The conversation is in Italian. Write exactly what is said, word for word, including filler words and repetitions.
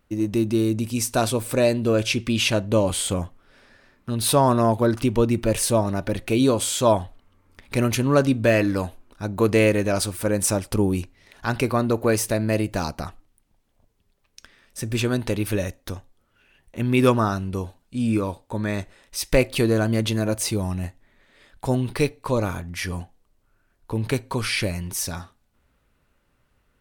di, di, di, di chi sta soffrendo e ci piscia addosso. Non sono quel tipo di persona, perché io so che non c'è nulla di bello a godere della sofferenza altrui, anche quando questa è meritata. Semplicemente rifletto e mi domando, io come specchio della mia generazione, con che coraggio, con che coscienza